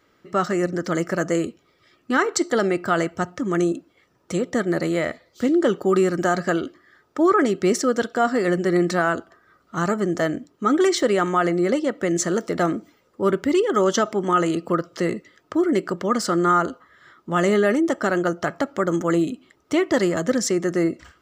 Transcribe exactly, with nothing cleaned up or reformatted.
பாக இருந்து தொலைக்கிறதே. ஞாயிற்றுக்கிழமை காலை பத்து மணி. தியேட்டர் நிறைய பெண்கள் கூடியிருந்தார்கள். பூரணி பேசுவதற்காக எழுந்து நின்றாள். அரவிந்தன் மங்களேஸ்வரி அம்மாளின் இளைய பெண் செல்லத்திடம் ஒரு பெரிய ரோஜாப்பூ மாலையை கொடுத்து பூரணிக்கு போட சொன்னாள். வளையல் அணிந்த கரங்கள் தட்டப்படும் ஒளி தியேட்டரை அதிர செய்தது.